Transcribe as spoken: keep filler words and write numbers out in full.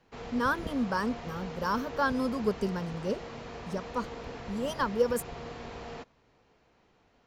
ನಾನ್ ನಿಮ್ ಬ್ಯಾಂಕ್‌ನ ಗ್ರಾಹಕ ಅನ್ನೋದೂ ಗೊತ್ತಿಲ್ವಾ ನಿಮ್ಗೆ? ಯಪ್ಪ ಏನ್ ಅವ್ಯವಸ್ಥೆ!